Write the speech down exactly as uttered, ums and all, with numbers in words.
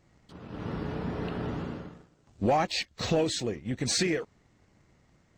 Watch closely. You can see it